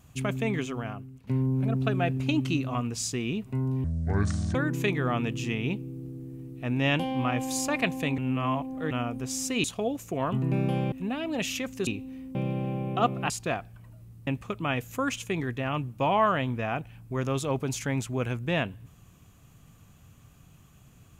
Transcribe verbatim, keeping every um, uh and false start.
my fingers around. I'm going to play my pinky on the C, my third finger on the G, and then my second finger on uh, the C. This whole form. And now I'm going to shift the C up a step and put my first finger down, barring that where those open strings would have been.